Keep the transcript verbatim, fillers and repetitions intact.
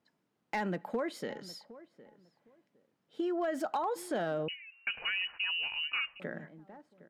and the courses. He was also an investor.